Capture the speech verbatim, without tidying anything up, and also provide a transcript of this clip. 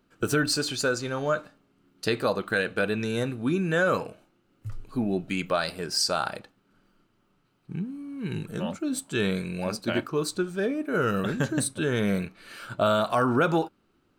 The third sister says, you know what? Take all the credit, but in the end, we know who will be by his side. Hmm, interesting. Wants okay. to get close to Vader. Interesting. uh, our rebel